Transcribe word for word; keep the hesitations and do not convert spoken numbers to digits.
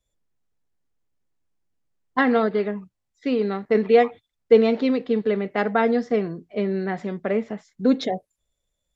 Ah, no, llega. Sí, no, tendrían, tenían que, que implementar baños en, en las empresas, duchas.